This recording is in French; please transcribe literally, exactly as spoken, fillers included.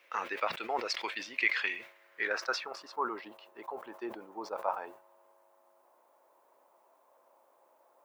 Un département d'astrophysique est créé et la station sismologique est complétée de nouveaux appareils.